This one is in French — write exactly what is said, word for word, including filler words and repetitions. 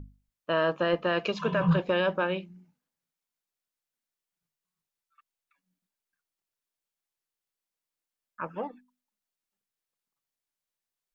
T'as, t'as, t'as- qu'est-ce que t'as préféré à Paris? Ah bon?